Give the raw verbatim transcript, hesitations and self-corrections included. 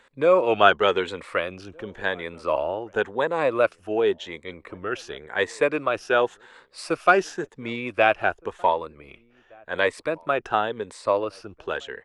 Know, O my brothers and friends and companions all, that when I left voyaging and commercing, I said in myself, Sufficeth me that hath befallen me, and I spent my time in solace and pleasure.